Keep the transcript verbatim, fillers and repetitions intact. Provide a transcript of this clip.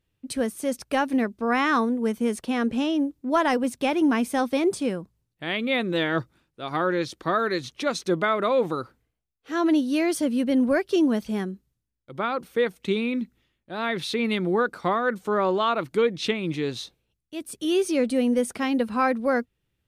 to assist Governor Brown with his campaign what I was getting myself into. Hang in there. The hardest part is just about over. How many years have you been working with him? About fifteen. I've seen him work hard for a lot of good changes. It's easier doing this kind of hard work